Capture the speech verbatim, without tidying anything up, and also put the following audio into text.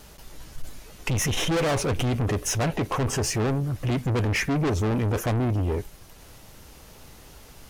Die sich hieraus ergebende zweite Konzession blieb über den Schwiegersohn in der Familie.